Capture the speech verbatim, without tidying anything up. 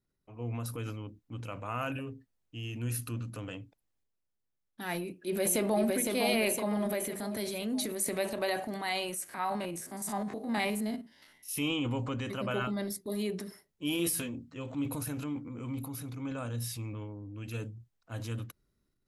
algumas coisas no, no trabalho e no estudo também. Ah, e e vai ser E bom vai ser bom, vai porque, ser como não bom, vai vai ser ser bom tanta porque gente, como... você vai trabalhar com mais calma e descansar um pouco mais, né? Sim, eu vou poder Fica um pouco trabalhar. menos corrido. Isso, eu me concentro, eu me concentro melhor, assim, no, no dia a dia do trabalho.